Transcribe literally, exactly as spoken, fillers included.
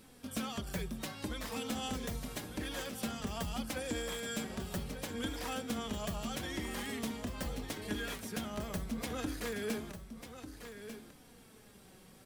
تاخذ من حناني كله تاخذ من حناني كله تاخذ